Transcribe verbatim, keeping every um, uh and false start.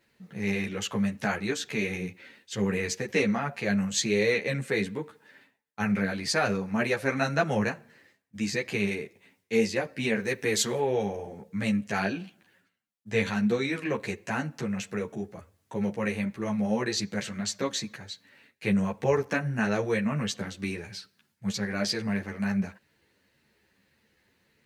eh, los comentarios que sobre este tema que anuncié en Facebook han realizado. María Fernanda Mora dice que ella pierde peso mental dejando ir lo que tanto nos preocupa, como por ejemplo amores y personas tóxicas que no aportan nada bueno a nuestras vidas. Muchas gracias, María Fernanda.